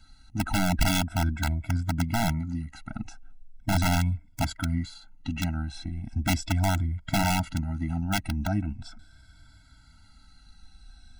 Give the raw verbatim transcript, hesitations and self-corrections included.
The coin paid for the drink is the beginning of the expense. Misery, disgrace, degeneracy, and bestiality too often are the unreckoned items.